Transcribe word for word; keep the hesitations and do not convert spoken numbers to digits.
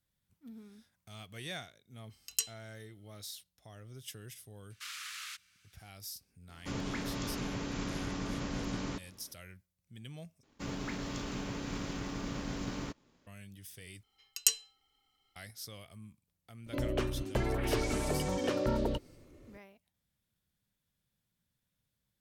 Mm-hmm. Uh, but yeah, no, I was part of the church for the past nine years. It started minimal. Running your faith. I so I'm I'm that kind of person that right.